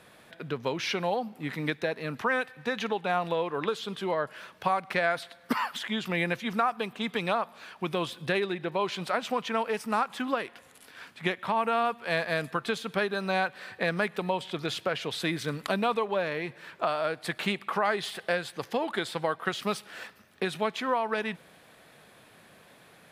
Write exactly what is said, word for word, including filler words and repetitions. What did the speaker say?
devotional. You can get that in print, digital download, or listen to our podcast. Excuse me. And if you've not been keeping up with those daily devotions, I just want you to know it's not too late to get caught up and, and participate in that and make the most of this special season. Another way uh, to keep Christ as the focus of our Christmas is what you're already